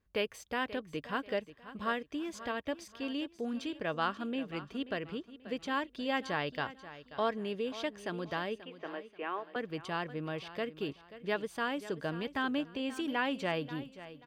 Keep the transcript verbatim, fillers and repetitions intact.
Tech startup दिखाकर भारतीय startups के लिए पूंजी प्रवाह में वृद्धि पर भी विचार किया जाएगा और निवेशक समुदाय की समस्याओं पर विचार विमर्श करके व्यवसाय सुगम्यता में तेजी लाई जाएगी।